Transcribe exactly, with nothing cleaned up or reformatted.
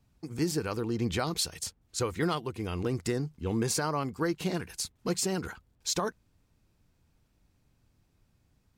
Visit other leading job sites. So if you're not looking on LinkedIn, you'll miss out on great candidates like Sandra. Start